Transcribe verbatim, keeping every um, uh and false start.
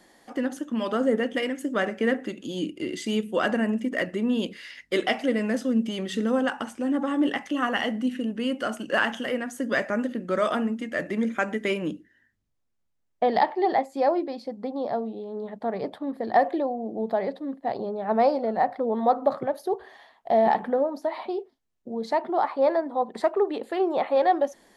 حط نفسك في موضوع زي ده تلاقي نفسك بعد كده بتبقي شيف وقادرة ان انت تقدمي الاكل للناس، وانت مش اللي هو لا اصل انا بعمل اكل على قدي في البيت، اصل لا، هتلاقي نفسك بقت عندك الجرأة ان انت تقدمي لحد تاني. الاكل الاسيوي بيشدني قوي، يعني طريقتهم في الاكل و- وطريقتهم في يعني عمايل الاكل والمطبخ نفسه. آه، اكلهم صحي، وشكله احيانا هو شكله بيقفلني احيانا، بس